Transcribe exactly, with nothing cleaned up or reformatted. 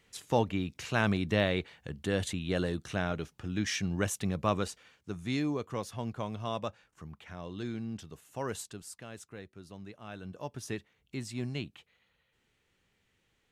It's a foggy, clammy day, a dirty yellow cloud of pollution resting above us. The view across Hong Kong Harbour, from Kowloon to the forest of skyscrapers on the island opposite, is unique.